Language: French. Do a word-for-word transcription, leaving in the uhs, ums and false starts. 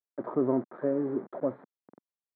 quatre-vingt-treize trois cents.